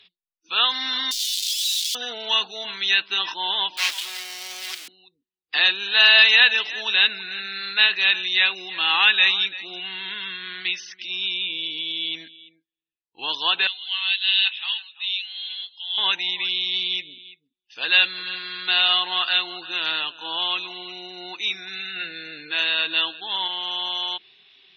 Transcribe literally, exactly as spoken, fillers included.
فانظروا وهم يتخافتون ألا يدخلنها اليوم عليكم مسكين وغدوا على حرد قادرين فلما رأوها قالوا إنا لضالون